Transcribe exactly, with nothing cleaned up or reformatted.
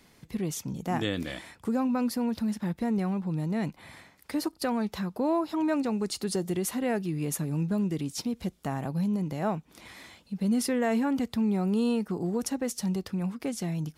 발표를 했습니다. 네네. 국영방송을 통해서 발표한 내용을 보면은 쾌속정을 타고 혁명정부 지도자들을 살해하기 위해서 용병들이 침입했다라고 했는데요. 이 베네수엘라 현 대통령이 그 우고 차베스 전 대통령 후계자인 닉